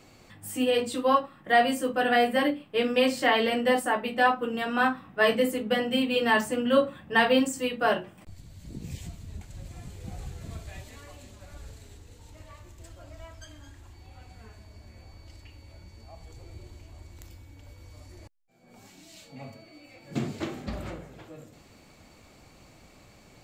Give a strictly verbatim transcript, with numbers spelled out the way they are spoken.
CHO Ravi, supervisor MS Shailender, Sabitha, పుణ్యమ్మ, వైద్య సిబ్బంది వి Narsimhulu, Naveen, sweeper.